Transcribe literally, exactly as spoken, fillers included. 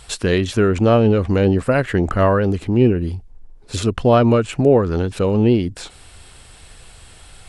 stage, there is not enough manufacturing power in the community to supply much more than its own needs.